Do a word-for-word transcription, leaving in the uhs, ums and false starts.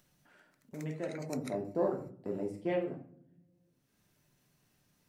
Un eterno contradictor de la izquierda.